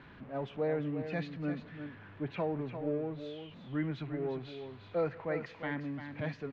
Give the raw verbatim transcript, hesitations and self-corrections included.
Elsewhere in the New Testament, we're told of wars, rumours of wars, earthquakes, famines, pestilence.